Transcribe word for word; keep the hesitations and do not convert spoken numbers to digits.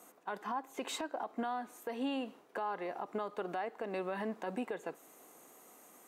अर्थात शिक्षक अपना सही कार्य, अपना उत्तरदायित्व का निर्वहन तभी कर सकते